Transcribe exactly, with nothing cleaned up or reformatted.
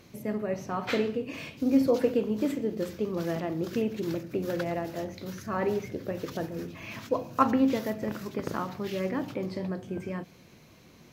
इसे हम फर्श साफ़ करेंगे क्योंकि सोफ़े के नीचे से जो डस्टिंग वगैरह निकली थी, मिट्टी वगैरह डस्ट, वो सारी इसके ऊपर टिपक गई। वो अब ये चकाचक होकर साफ़ हो जाएगा, टेंशन मत लीजिए आप।